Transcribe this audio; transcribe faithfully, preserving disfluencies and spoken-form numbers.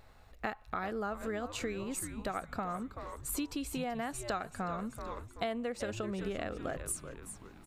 at I love real trees dot com, C T C N S dot com, and their social media outlets.